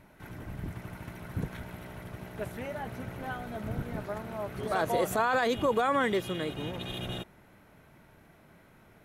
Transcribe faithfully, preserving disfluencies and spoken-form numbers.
तस्वीरां चित्रा उन मूवियां बणणो बस सारा हिको गावण ॾिसो न हिको